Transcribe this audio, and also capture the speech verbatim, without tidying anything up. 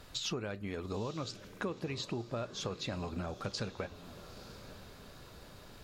Suradnju i odgovornost kao tri stupa socijalnog nauka crkve.